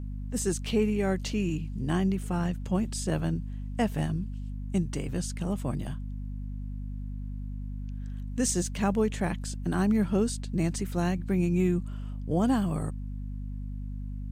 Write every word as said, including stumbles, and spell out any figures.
This is K D R T ninety-five point seven F M in Davis, California. This is Cowboy Tracks, and I'm your host, Nancy Flagg, bringing you one hour